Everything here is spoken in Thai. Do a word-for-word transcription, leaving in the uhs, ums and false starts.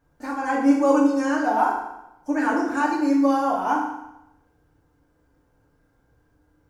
ทำอะไรดีมเวิร์มันมีงานเหรอคุณไปหาลูกค้าที่ดีมเวิร์เหรอ